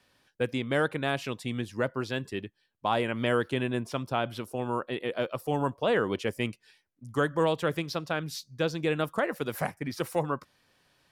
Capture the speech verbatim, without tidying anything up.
that the American national team is represented by an American and then sometimes a former a, a former player, which I think Greg Berhalter, I think sometimes doesn't get enough credit for the fact that he's a former